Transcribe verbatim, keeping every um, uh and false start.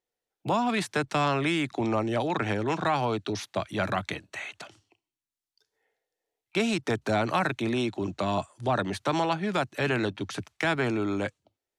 Vahvistetaan liikunnan ja urheilun rahoitusta ja rakenteita. Kehitetään arkiliikuntaa varmistamalla hyvät edellytykset kävelylle,